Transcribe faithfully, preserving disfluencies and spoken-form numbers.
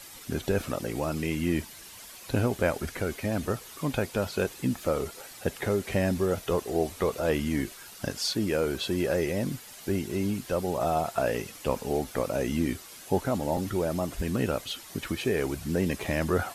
There's definitely one near you. To help out with CoCanberra, contact us at info at co canberra dot org dot a u. That's C O C A N B E R R A dot org dot a u. Or come along to our monthly meetups, which we share with NINA Canberra